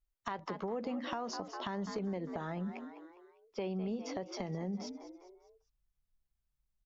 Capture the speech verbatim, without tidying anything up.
At the boarding house of Pansy Milbank, they meet her tenant,